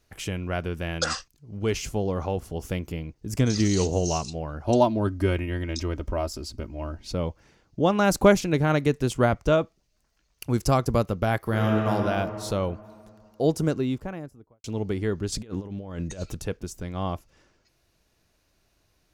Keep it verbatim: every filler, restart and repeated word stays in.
action rather than wishful or hopeful thinking is going to do you a whole lot more, a whole lot more good, and you're going to enjoy the process a bit more. So one last question to kind of get this wrapped up. We've talked about the background and all that. So ultimately, you've kind of answered the question a little bit here, but just to get a little more in depth to tip this thing off.